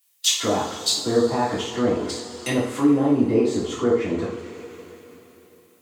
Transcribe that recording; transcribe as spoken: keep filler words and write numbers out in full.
Straps, spare package drinks, and a free ninety day subscription to